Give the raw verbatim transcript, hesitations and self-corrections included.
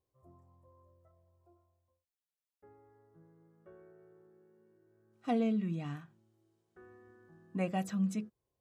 할렐루야. 내가 정직